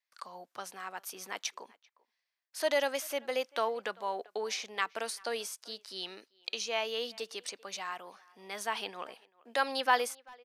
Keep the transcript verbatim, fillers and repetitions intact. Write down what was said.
poznávací značku. Soderovi si byli tou dobou už naprosto jistí tím, že jejich děti při požáru nezahynuly. Domnívali